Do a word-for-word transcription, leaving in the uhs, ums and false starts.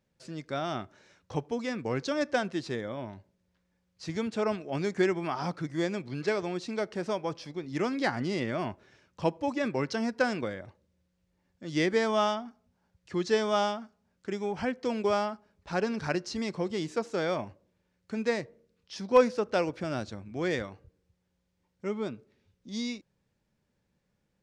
했으니까 겉보기엔 멀쩡했다는 뜻이에요. 지금처럼 어느 교회를 보면 아, 그 교회는 문제가 너무 심각해서 뭐 죽은 이런 게 아니에요. 겉보기엔 멀쩡했다는 거예요. 예배와 교제와 그리고 활동과 바른 가르침이 거기에 있었어요. 근데 죽어 있었다고 표현하죠. 뭐예요? 여러분, 이